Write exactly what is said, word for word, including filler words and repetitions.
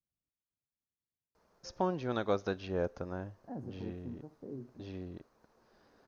Respondi um negócio da dieta, né? É, você falou que De, nunca fez, né? de